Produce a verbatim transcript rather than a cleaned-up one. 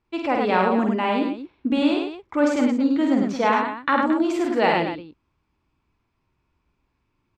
बेकारियाव मोननाय बे क्र'इसेन्टनि गोजोनथिया आबुङै सोरगोआरि।